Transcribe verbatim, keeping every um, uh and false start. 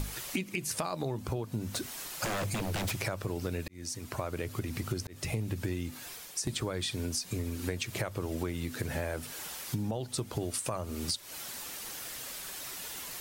It, it's far more important uh, in venture capital than it is in private equity, because there tend to be situations in venture capital where you can have multiple funds